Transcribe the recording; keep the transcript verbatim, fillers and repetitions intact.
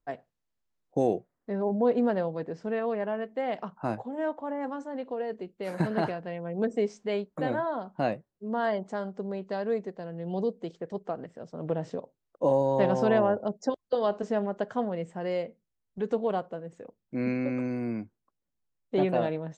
はい。ほう。で覚え、今でも覚えてる。それをやられて、あ、はい。これをこれ、まさにこれって言って、もうその時は当たり前に無視していっうん。たら、はい。前ちゃんと向いて歩いてたのに戻ってきて取ったんですよ、そのブラシを。だからそれは、おー。あちょっと私はまたカモにされるところだったんですよ。うーっん。ていうのがあなんか、りました。